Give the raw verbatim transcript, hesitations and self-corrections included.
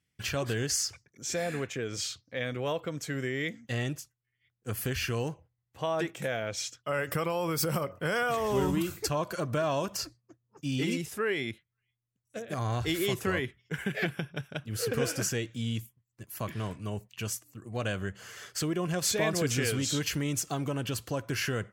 each other's sandwiches, and welcome to the and official podcast. All right, cut all this out. Hell. Where we talk about E three. Oh, E three. You were supposed to say E. Fuck no, no, just th- whatever. So we don't have sponsors Sandwiches. This week, which means I'm gonna just plug the shirt.